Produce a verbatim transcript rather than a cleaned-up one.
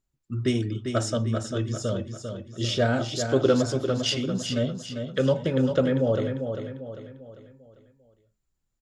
dele passando na televisão. Já os programas infantis, né? Eu não tenho muita memória.